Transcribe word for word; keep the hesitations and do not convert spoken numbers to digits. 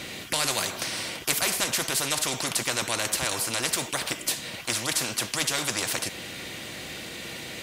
By the way, if eighth-note triplets are not all grouped together by their tails, then a little bracket is written to bridge over the affected